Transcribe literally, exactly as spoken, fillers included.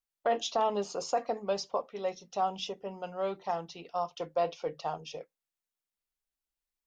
Frenchtown is the second most populated township in Monroe County, after Bedford Township.